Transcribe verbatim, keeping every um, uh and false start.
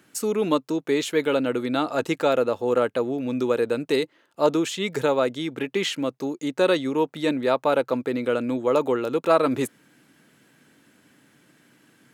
ಮೈಸೂರು ಮತ್ತು ಪೇಶ್ವೆಗಳ ನಡುವಿನ ಅಧಿಕಾರದ ಹೋರಾಟವು ಮುಂದುವರೆದಂತೆ, ಅದು ಶೀಘ್ರವಾಗಿ ಬ್ರಿಟಿಷ್ ಮತ್ತು ಇತರ ಯುರೋಪಿಯನ್ ವ್ಯಾಪಾರ ಕಂಪನಿಗಳನ್ನು ಒಳಗೊಳ್ಳಲು ಪ್ರಾರಂಭಿಸಿತು.